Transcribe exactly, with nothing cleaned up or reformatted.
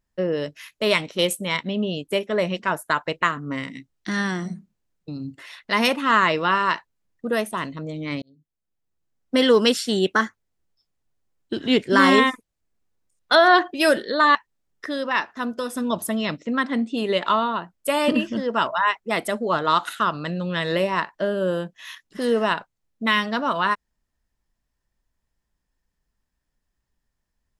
เออแต่อย่างเคสเนี้ยไม่มีเจ๊ก็เลยให้เก่าสตาฟไปตามมาอ่าอืมแล้วให้ทายว่าผู้โดยสารทำยังไงไม่รู้ไม่ชี้ปะหยุดไลมาฟ์เออหยุดละคือแบบทำตัวสงบเสงี่ยมขึ้นมาทันทีเลยอ้อเจ้นี่คือแบบว่าอยากจะหัวเราะขำมันตรงนั้นเลยอ่ะเออคือแบบนางก็บอกว่า